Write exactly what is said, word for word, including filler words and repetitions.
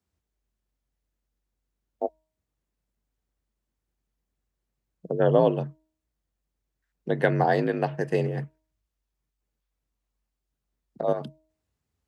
لا لا والله، مجمعين الناحيتين يعني. اه.